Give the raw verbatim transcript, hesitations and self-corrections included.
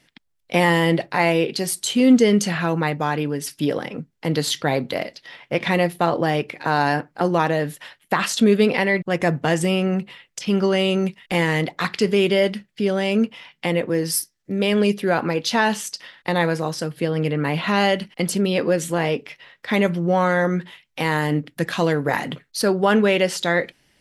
And I just tuned into how my body was feeling and described it. It kind of felt like uh, a lot of fast moving energy, like a buzzing, tingling, and activated feeling. And it was mainly throughout my chest. And I was also feeling it in my head. And to me, it was like kind of warm and the color red. So one way to start